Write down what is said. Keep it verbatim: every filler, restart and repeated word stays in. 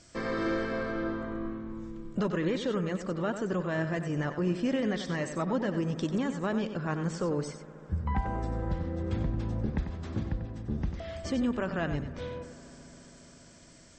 Добрый вечер, у Менску двадцать другая гадзіна. У эфіры «Начная свобода», вынікі дня, з вами Ганна Соусь. Сёння ў праграме.